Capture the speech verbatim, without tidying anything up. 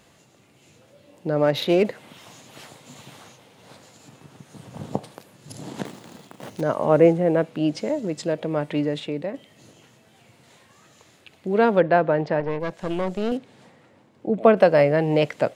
Now my shade. ना orange है ना पीच है, विचला टमाटरी जा शेड है। पूरा वड्डा बंच आ जाएगा, थल्लों दी ऊपर तक आएगा, नेक तक।